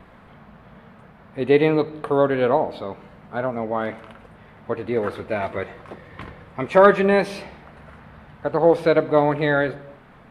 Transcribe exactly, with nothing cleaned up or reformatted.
It didn't look corroded at all, so I don't know why, what the deal was with that, but I'm charging this. Got the whole setup going here.